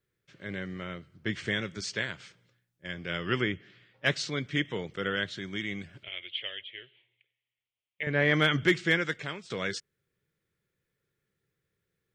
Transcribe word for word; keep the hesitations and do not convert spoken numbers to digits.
and I'm a big fan of the staff, and uh, really excellent people that are actually leading uh, the charge here. And I am I'm a big fan of the council. I